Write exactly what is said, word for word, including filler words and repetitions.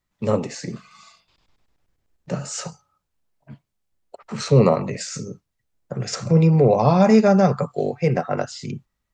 なんですよ。だ、そ、そうなんです。あのそこにもう、あれがなんかこう、変な話。